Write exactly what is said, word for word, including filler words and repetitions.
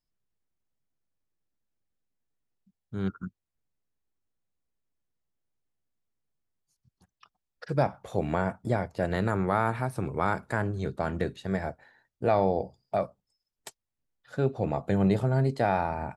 อืม คือแบบผมอะอยากจะแนะนำว่าถ้าสมมติว่าการหิวตอนดึกใช่ไหมครับเราเออคือผมอะเป็นคนที่ค่อนข้างที่จะ